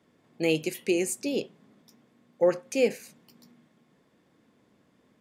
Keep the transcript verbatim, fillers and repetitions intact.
native P S D or T I F.